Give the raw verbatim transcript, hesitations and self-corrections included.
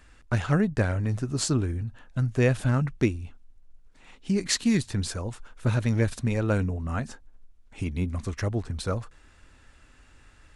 I hurried down into the saloon, and there found B. He excused himself for having left me alone all night. He need not have troubled himself.